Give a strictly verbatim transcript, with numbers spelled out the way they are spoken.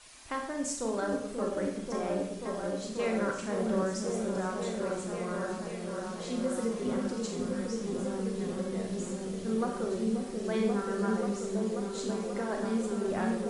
Catherine stole out before break of day. She dared not try the doors as the dog should raise an alarm. She visited the empty chambers and examined the windows, and luckily, laying on her mother's, she got easily out of the